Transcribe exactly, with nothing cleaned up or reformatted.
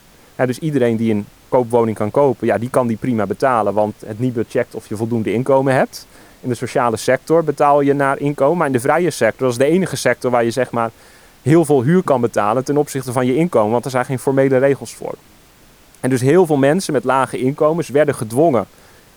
He, dus iedereen die een koopwoning kan kopen, ja, die kan die prima betalen. Want het Nibud checkt of je voldoende inkomen hebt. In de sociale sector betaal je naar inkomen. Maar in de vrije sector, dat is de enige sector waar je zeg maar heel veel huur kan betalen ten opzichte van je inkomen. Want er zijn geen formele regels voor. En dus heel veel mensen met lage inkomens werden gedwongen